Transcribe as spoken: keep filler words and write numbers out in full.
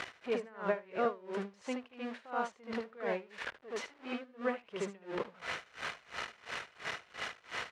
He is now very old and sinking fast into the grave, but even the wreck is noble.